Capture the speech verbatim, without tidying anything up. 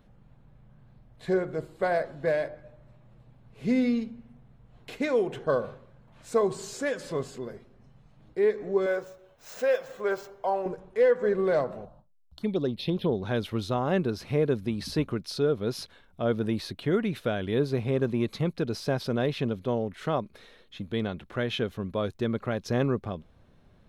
to the fact that he killed her so senselessly. It was senseless on every level. Kimberley Cheatle has resigned as head of the Secret Service over the security failures ahead of the attempted assassination of Donald Trump. She'd been under pressure from both Democrats and Republicans.